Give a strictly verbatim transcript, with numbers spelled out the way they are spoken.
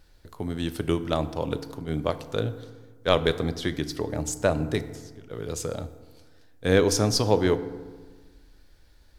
kommer vi fördubbla antalet kommunvakter. Vi arbetar med trygghetsfrågan ständigt, skulle jag vilja säga. Och sen så har vi